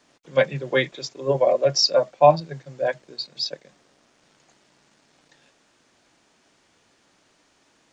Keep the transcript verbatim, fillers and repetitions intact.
you might need to wait just a little while. Let's uh, pause it and come back to this in a second.